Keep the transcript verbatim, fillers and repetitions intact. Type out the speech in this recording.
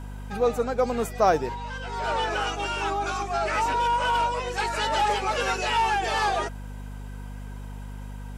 Visuals ಅನ್ನ ಗಮನಿಸ್ತಾ ಇದೆ.